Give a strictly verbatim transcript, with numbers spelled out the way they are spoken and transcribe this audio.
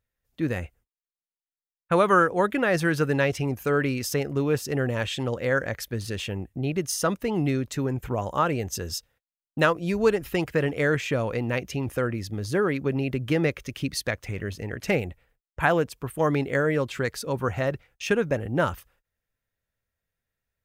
do they? However, organizers of the nineteen thirty Saint Louis International Air Exposition needed something new to enthrall audiences. Now, you wouldn't think that an air show in nineteen thirties Missouri would need a gimmick to keep spectators entertained. Pilots performing aerial tricks overhead should have been enough.